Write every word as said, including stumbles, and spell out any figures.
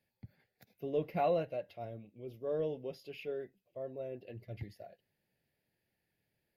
The locale at that time was rural Worcestershire farmland and countryside.